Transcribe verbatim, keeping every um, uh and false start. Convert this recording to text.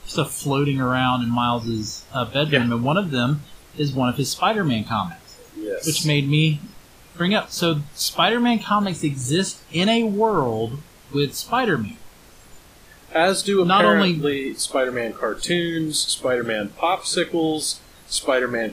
stuff floating around in Miles's uh, bedroom, yeah. and one of them is one of his Spider-Man comics, yes. which made me bring up. So Spider-Man comics exist in a world with Spider-Man. As do Not apparently only Spider-Man cartoons, Spider-Man popsicles, Spider-Man